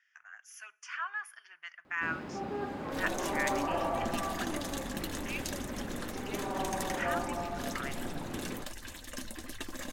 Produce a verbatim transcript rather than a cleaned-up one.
Uh, so tell us a little bit about that journey. If you could, how did you find it?